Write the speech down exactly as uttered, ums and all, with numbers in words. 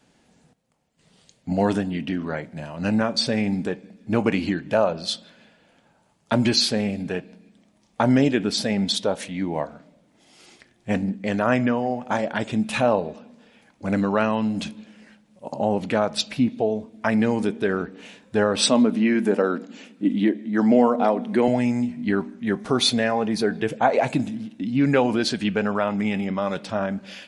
more than you do right now. And I'm not saying that nobody here does. I'm just saying that I'm made of the same stuff you are. And and I know, I, I can tell when I'm around all of God's people, I know that there there are some of you that are, you're, you're more outgoing, your your personalities are different. I, I can, you know this if you've been around me any amount of time.